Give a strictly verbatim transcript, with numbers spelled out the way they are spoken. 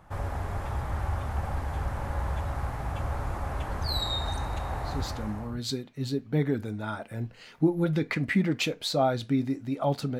System, or is it is it bigger than that? And w would the computer chip size be the, the ultimate